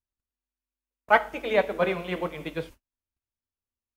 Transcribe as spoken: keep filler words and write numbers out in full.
Practically, you have to worry only about integers.